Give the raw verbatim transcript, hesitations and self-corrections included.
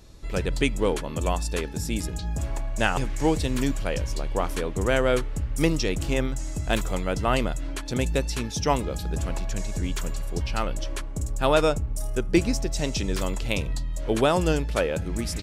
played a big role on the last day of the season. Now, they have brought in new players like Rafael Guerrero, Min Jae Kim, and Konrad Laimer to make their team stronger for the twenty twenty-three twenty-four challenge. However, the biggest attention is on Kane, a well-known player who recently